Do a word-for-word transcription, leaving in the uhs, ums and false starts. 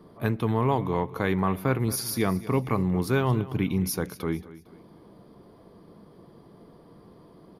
entomologo kaj malfermis sian propran muzeon pri insektoj.